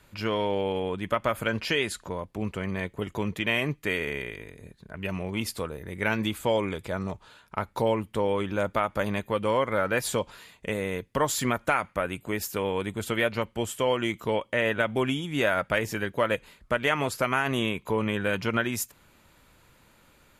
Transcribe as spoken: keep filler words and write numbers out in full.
di Papa Francesco appunto in quel continente. Abbiamo visto le, le grandi folle che hanno accolto il Papa in Ecuador. Adesso eh, prossima tappa di questo, di questo viaggio apostolico è la Bolivia, paese del quale parliamo stamani con il giornalista